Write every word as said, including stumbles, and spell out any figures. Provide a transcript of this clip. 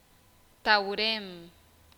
Taurem.